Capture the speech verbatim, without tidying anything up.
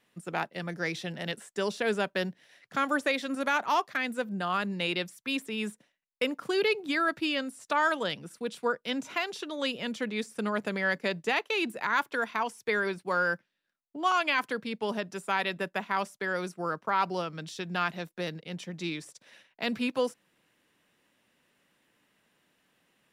about immigration, and it still shows up in conversations about all kinds of non-native species, including European starlings, which were intentionally introduced to North America decades after house sparrows were, long after people had decided that the house sparrows were a problem and should not have been introduced. And people